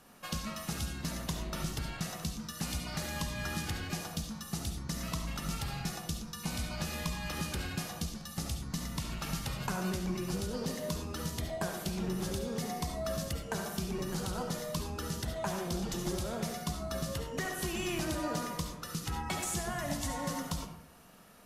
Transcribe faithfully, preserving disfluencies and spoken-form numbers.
I'm in the mood, I'm feeling good, I'm feeling hot, I want to run, that feeling exciting.